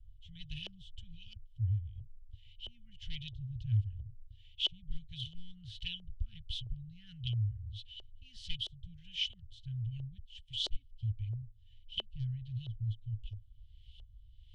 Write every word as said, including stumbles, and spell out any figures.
She made the house too hot for him. He retreated to the tavern. She broke his long-stemmed pipes upon the andirons. He substituted a short-stemmed one, which, for safekeeping, he carried in his waistcoat pocket.